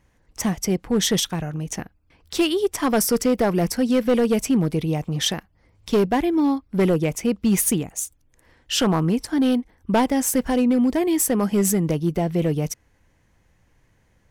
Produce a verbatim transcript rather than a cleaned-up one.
تحت پوشش قرار میده که این توسط دولت‌های ولایتی مدیریت میشه که برای ما ولایت بی سی است. شما میتونین بعد از سپری نمودن سه ماه زندگی در ولایت